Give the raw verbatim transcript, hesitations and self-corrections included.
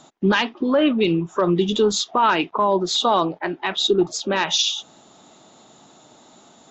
Nick Levin from Digital Spy called the song an absolute smash.